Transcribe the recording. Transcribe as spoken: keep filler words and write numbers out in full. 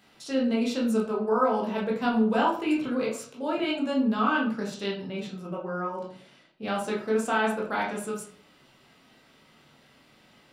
Christian nations of the world had become wealthy through exploiting the non-Christian nations of the world. He also criticized the practice of